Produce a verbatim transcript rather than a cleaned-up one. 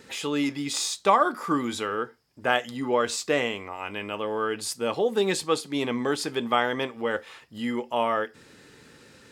Actually, the Star Cruiser that you are staying on, in other words, the whole thing is supposed to be an immersive environment where you are